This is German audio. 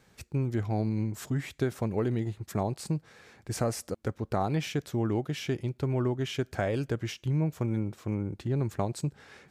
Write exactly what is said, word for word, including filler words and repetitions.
Wir haben Früchte von allen möglichen Pflanzen. Das heißt, der botanische, zoologische, entomologische Teil der Bestimmung von den von Tieren und Pflanzen